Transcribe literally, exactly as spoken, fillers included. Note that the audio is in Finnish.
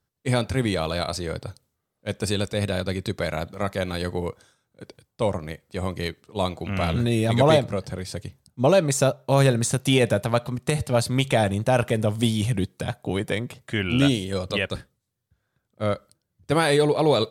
ihan triviaaleja asioita. Että siellä tehdään jotakin typerää, rakenna joku torni johonkin lankun mm. päälle, niin, ja mole- Big Brotherissakin. Molemmissa ohjelmissa tietää, että vaikka tehtävä olisi mikään, niin tärkeintä on viihdyttää kuitenkin. Kyllä. Niin, joo, totta. Ö, tämä ei ollut alue,